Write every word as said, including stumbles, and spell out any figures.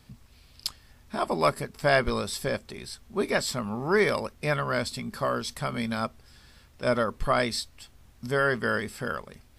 Have a look at Fabulous fifties. We got some real interesting cars coming up that are priced very, very fairly.